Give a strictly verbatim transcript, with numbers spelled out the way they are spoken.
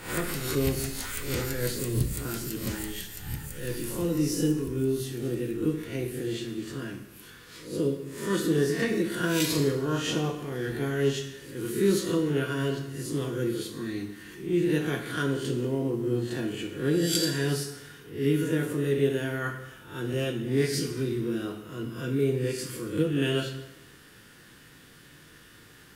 So there's some positive range. If you follow these simple rules, you're going to get a good paint finish every time. So first one is take the can from your workshop or your garage. If it feels cold in your hand, it's not ready for spraying. You need to get that can up to normal room temperature. Bring it into the house, leave it there for maybe an hour, and then mix it really well. And I mean mix it for a good minute.